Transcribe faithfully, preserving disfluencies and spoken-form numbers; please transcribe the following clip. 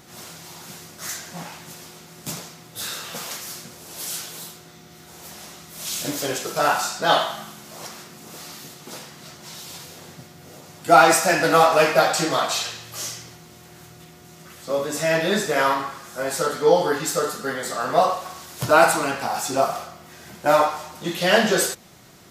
And finish the pass. Now, guys tend to not like that too much. So if his hand is down and I start to go over, he starts to bring his arm up. That's when I pass it up. Now, you can just